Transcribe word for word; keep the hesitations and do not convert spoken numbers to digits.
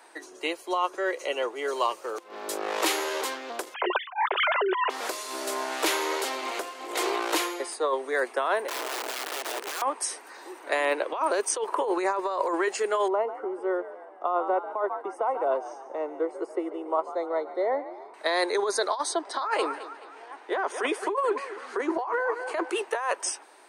diff locker and a rear locker. So we are done. Out. And wow, that's so cool. We have an original Land Cruiser uh, that parked beside us. And there's the Saleen Mustang right there. And it was an awesome time. Yeah, free food, free water. Can't beat that.